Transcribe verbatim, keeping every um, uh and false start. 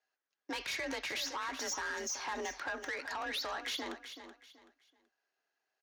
Make sure that your slide designs have an appropriate color selection.